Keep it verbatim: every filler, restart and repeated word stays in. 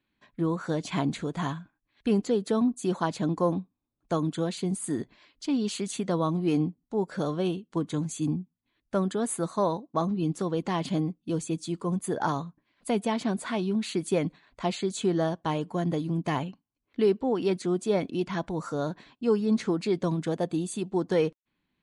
如何铲除它，并最终计划成功，董卓身死，这一时期的王允不可谓不忠心。董卓死后，王允作为大臣有些居功自傲，再加上蔡邕事件，他失去了百官的拥戴。吕布也逐渐与他不和，又因处置董卓的嫡系部队，